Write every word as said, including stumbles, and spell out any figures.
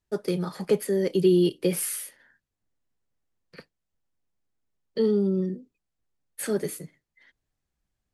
ちょっと今、補欠入りです。うん、そうですね。